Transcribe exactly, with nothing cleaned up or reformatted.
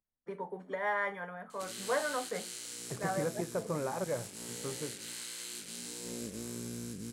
tipo cumpleaños, a lo mejor. Bueno, no sé. Es que aquí las fiestas son largas, entonces...